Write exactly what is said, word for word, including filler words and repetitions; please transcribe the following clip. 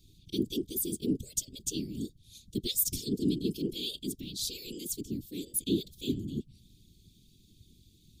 and think this is important material, the best compliment you can pay is by sharing this with your friends and family.